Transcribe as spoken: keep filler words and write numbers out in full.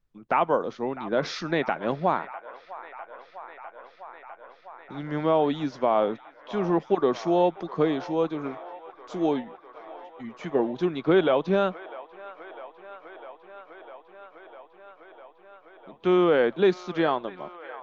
我们打本的时候你在室内打电话，你明白我意思吧？就是或者说不可以说就是做与与剧本无，就是你可以聊天。对对对，类似这样的嘛。